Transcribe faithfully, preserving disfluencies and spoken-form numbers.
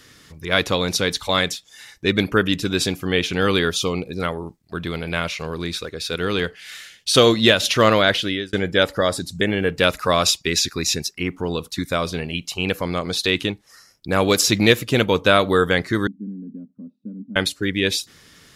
The I T E L Insights clients, they've been privy to this information earlier. So now we're, we're doing a national release, like I said earlier. So yes, Toronto actually is in a death cross. It's been in a death cross basically since April of two thousand eighteen, if I'm not mistaken. Now, what's significant about that, where Vancouver has been in a death cross seven times previous,